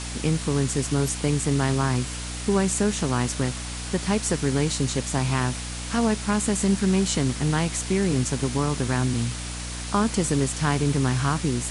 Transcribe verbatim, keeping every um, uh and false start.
He influences most things in my life: who I socialize with, the types of relationships I have, how I process information, and my experience of the world around me. Autism is tied into my hobbies,